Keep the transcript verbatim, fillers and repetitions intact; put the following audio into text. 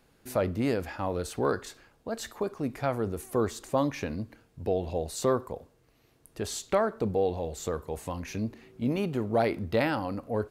idea of how this works, let's quickly cover the first function, bolt hole circle. To start the bolt hole circle function, you need to write down or